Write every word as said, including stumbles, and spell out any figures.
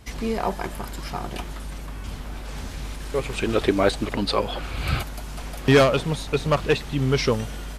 Spiel auch einfach zu schade. Ja, so sehen das die meisten von uns auch. Ja, es muss, es macht echt die Mischung.